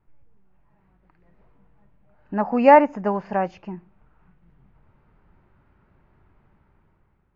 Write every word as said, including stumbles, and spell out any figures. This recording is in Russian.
Нахуярится до усрачки.